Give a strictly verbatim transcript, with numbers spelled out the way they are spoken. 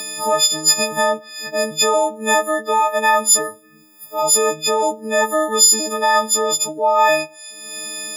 Questions came out, and Job never got an answer. As if Job never received answers to why.